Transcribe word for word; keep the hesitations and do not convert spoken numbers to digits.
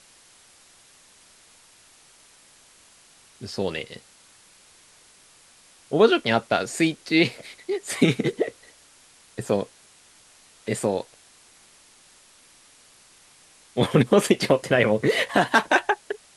そうね。応募条件あった。スイッチスイえ、そう。え、そう。俺もスイッチ持ってないもん